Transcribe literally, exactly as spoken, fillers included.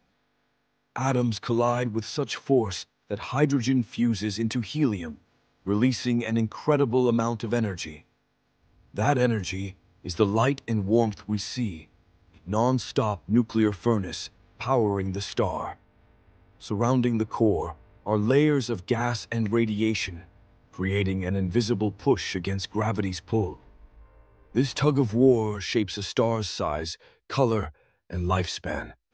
Atoms collide with such force that hydrogen fuses into helium, releasing an incredible amount of energy. That energy is the light and warmth we see, non-stop nuclear furnace powering the star. Surrounding the core are layers of gas and radiation, creating an invisible push against gravity's pull. This tug of war shapes a star's size, color, and lifespan.